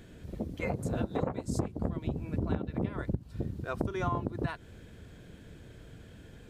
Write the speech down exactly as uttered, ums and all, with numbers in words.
get a little bit sick from eating the cloud in a garret. Now, fully armed with that